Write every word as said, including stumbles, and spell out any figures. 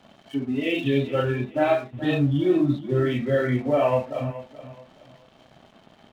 through the ages, but it has not been used very, very well.